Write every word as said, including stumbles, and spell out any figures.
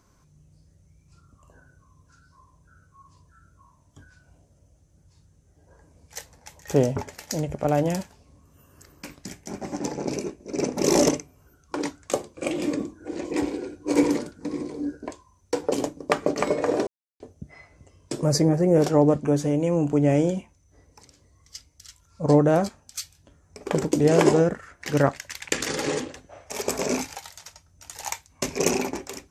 Oke, ini kepalanya. Masing-masing dari robot Gosei ini mempunyai roda untuk dia bergerak.